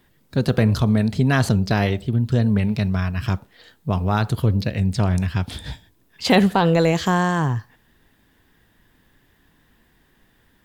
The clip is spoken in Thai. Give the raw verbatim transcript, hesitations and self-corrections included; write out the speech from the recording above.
ก็จะเป็นคอมเมนต์ที่น่าสนใจที่เพื่อนๆเม้นต์กันมานะครับหวังว่าทุกคนจะ enjoy นะครับเชิญฟังกันเลยค่ะ